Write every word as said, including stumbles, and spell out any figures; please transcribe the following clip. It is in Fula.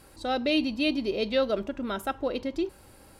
so beydi jeedidi e jogam totuma sappo e tati